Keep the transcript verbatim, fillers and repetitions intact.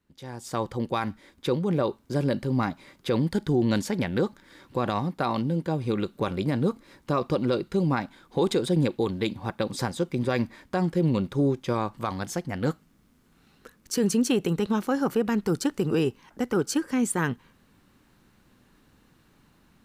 tra sau thông quan, chống buôn lậu, gian lận thương mại, chống thất thu ngân sách nhà nước, qua đó tạo nâng cao hiệu lực quản lý nhà nước, tạo thuận lợi thương mại, hỗ trợ doanh nghiệp ổn định hoạt động sản xuất kinh doanh, tăng thêm nguồn thu cho vào ngân sách nhà nước. Trường Chính trị tỉnh Thanh Hóa phối hợp với Ban tổ chức Tỉnh ủy đã tổ chức khai giảng